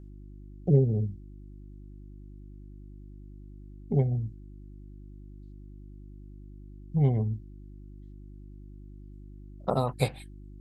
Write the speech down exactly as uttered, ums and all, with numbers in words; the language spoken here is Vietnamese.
ừ, ừ, ừ. Ok.